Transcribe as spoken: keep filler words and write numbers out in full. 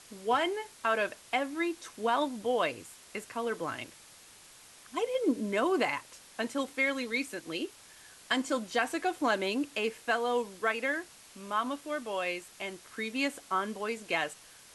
One out of every twelve boys is colorblind. I didn't know that until fairly recently, until Jessica Fleming, a fellow writer, mom of four boys, and previous On Boys guest,